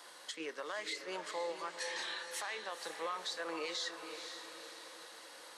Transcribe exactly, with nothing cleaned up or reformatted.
via de livestream volgen. Fijn dat er belangstelling is.